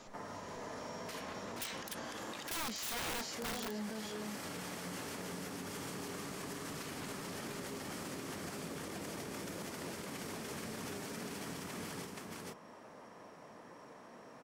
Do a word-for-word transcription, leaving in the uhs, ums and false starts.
Еще расскажи.